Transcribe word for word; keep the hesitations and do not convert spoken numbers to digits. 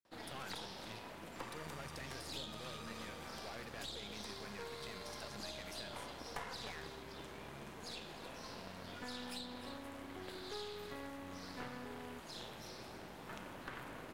Times when you're doing the most dangerous sport in the world and then you're worried about being injured when you're at the gym. It just doesn't make any sense. Yeah.